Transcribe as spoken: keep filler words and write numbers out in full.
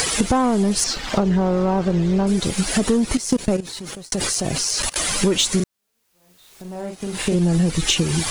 The Baroness, on her arrival in London, had anticipated the success which the American female had achieved.